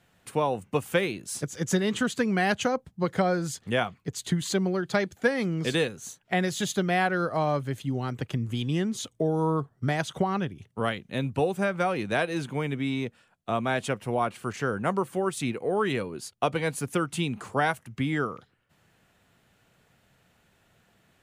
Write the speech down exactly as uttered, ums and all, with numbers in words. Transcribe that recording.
twelve buffets. It's it's an interesting matchup because yeah. it's two similar type things. It is. And it's just a matter of if you want the convenience or mass quantity. Right. And both have value. That is going to be a matchup to watch for sure. Number four seed Oreos up against the thirteen Craft Beer.